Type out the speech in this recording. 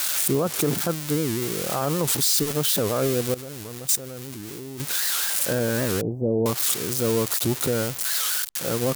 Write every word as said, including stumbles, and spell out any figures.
يوكل حد عنه في الصيغة الشرعية، بدل ما مثلا بيقول آه زوج زوجتك